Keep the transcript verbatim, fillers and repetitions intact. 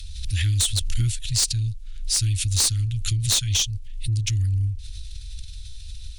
The house was perfectly still, save for the sound of conversation in the drawing room.